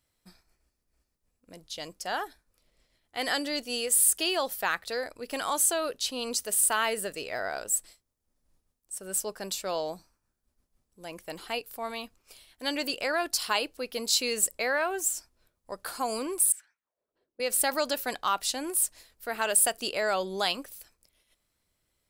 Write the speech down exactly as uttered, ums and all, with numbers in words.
magenta. And under the scale factor, we can also change the size of the arrows. So this will control length and height for me. And under the arrow type, we can choose arrows or cones. We have several different options for how to set the arrow length.